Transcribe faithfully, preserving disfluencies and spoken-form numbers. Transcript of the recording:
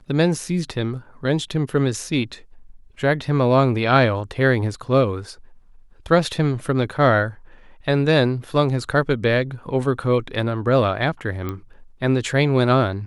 The men seized him, wrenched him from his seat, dragged him along the aisle, tearing his clothes, thrust him from the car, and then flung his carpet bag, overcoat, and umbrella after him, and the train went on.